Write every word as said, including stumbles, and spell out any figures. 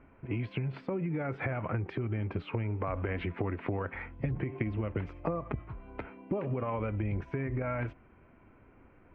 Eastern, so you guys have until then to swing by Banshee forty-four and pick these weapons up. But with all that being said, guys,